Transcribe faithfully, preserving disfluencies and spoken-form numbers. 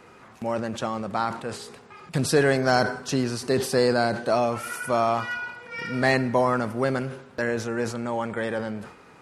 more than John the Baptist, considering that Jesus did say that of uh, men born of women, there is arisen no one greater than